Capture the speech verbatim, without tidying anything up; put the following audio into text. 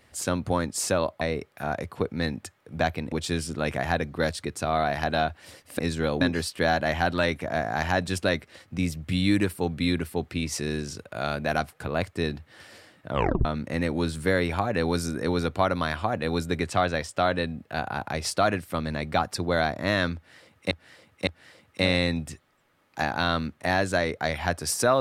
some point sell a, uh, equipment back in, which is like I had a Gretsch guitar, I had a Israel Fender Strat, I had like I, I had just like these beautiful, beautiful pieces uh, that I've collected. Um, and it was very hard. It was it was a part of my heart. It was the guitars I started uh, I started from, and I got to where I am. And, and um, as I, I had to sell